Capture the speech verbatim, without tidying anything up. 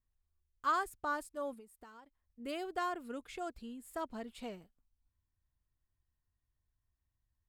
આસપાસનો વિસ્તાર દેવદાર વૃક્ષોથી સભર છે.